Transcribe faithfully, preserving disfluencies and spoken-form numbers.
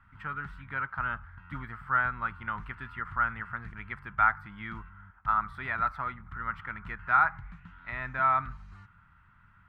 each other, so you gotta kind of do with your friend, like, you know, gift it to your friend, your friend's gonna gift it back to you. Um, so yeah, that's how you pretty much gonna get that. And um,